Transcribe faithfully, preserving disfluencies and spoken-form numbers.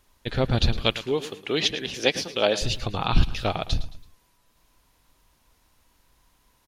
Eine Körpertemperatur von durchschnittlich sechsunddreißig Komma acht Grad.